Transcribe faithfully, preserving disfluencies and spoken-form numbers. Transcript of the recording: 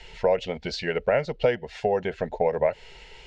fraudulent this year. The Browns have played with four different quarterbacks.